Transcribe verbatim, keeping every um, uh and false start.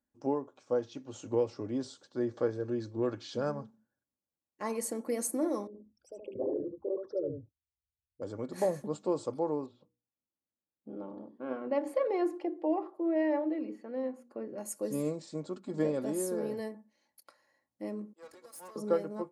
Porco que faz tipo igual chouriço, que daí faz é Luiz Gordo que chama. Ah, esse eu não conheço, não. Mas é muito bom, gostoso, saboroso. Não. Ah, deve ser mesmo, porque porco é uma delícia, né? As coisas, as coisas Sim, sim, tudo que vem da, ali da é. suína é, é E além do porco, gostoso carne de mesmo. porco